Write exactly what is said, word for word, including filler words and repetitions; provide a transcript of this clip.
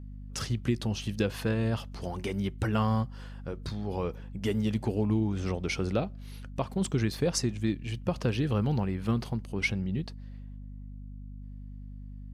tripler ton chiffre d'affaires, pour en gagner plein, pour gagner le gros lot, ce genre de choses-là. Par contre, ce que je vais te faire, c'est que je vais, je vais te partager vraiment dans les vingt à trente prochaines minutes